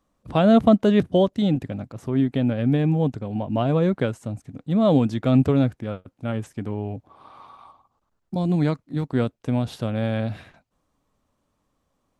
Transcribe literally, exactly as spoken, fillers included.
ファイナルファンタジーじゅうよんとかなんかそういう系の エムエムオー とかを、まあ、前はよくやってたんですけど、今はもう時間取れなくてやってないですけど、まあでもや、よくやってましたね。